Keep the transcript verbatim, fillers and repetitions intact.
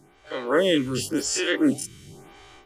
arranged for specifically